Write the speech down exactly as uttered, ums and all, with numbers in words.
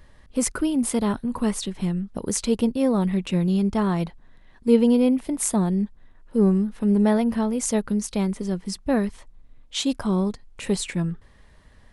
His queen set out in quest of him, but was taken ill on her journey and died, leaving an infant son, whom, from the melancholy circumstances of his birth, she called Tristram.